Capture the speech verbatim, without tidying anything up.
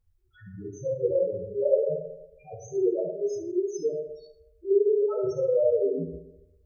de la temporada, así de la presidencia, de la